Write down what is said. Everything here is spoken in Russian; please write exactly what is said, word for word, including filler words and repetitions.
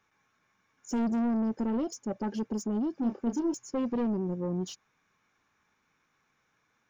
Соединенное Королевство также признает необходимость своевременного уничтожения